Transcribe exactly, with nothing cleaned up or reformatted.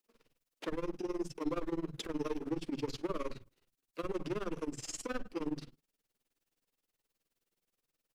Corinthians eleven twenty-eight, which we just read. And again, in Second